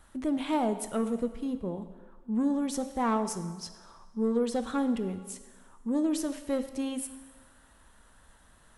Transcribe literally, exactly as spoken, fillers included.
them heads over the people, rulers of thousands, rulers of hundreds, rulers of fifties,